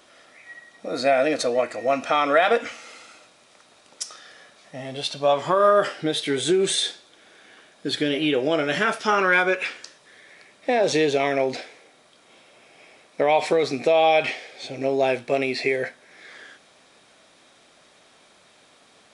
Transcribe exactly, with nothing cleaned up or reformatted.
what is that? I think it's a, like a one pound rabbit. And just above her, Mister Zeus is going to eat a one and a half pound rabbit, as is Arnold. They're all frozen thawed, so no live bunnies here.